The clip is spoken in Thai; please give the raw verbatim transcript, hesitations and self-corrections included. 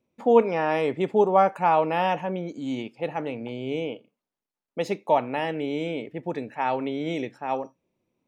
พูดไง พี่พูดว่าคราวหน้าถ้ามีอีกให้ทำอย่างนี้ ไม่ใช่ก่อนหน้านี้ พี่พูดถึงคราวนี้หรือคราว